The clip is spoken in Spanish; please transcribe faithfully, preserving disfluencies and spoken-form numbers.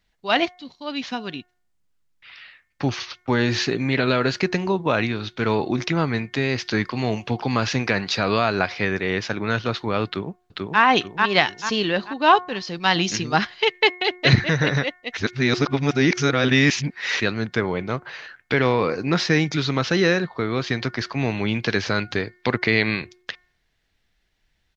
¿Cuál es tu hobby favorito? Puf, pues eh, mira, la verdad es que tengo varios, pero últimamente estoy como un poco más enganchado al ajedrez. ¿Alguna vez lo has jugado tú? ¿Tú? Ay, ¿Tú? mira, sí, lo he jugado, pero soy Ujú. malísima. Sí, yo soy como soy es realmente bueno, pero no sé, incluso más allá del juego, siento que es como muy interesante, porque mm,